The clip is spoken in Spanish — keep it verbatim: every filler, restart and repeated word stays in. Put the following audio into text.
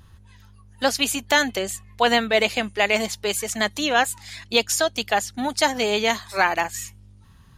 Los visitantes pueden ver ejemplares de especies nativas y exóticas, muchas de ellas raras.